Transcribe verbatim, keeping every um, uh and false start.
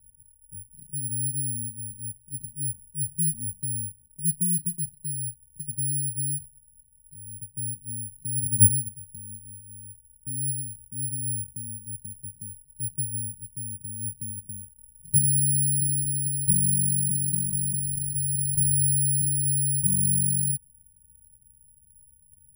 kind of angry, and you, you, you, you, you see it in the song. This song took us, uh, took the band I was in, and we thought we traveled the world with this song. It was uh, an amazing, amazing way to spend that decade for sure. This is uh, a song called Wasting My Time.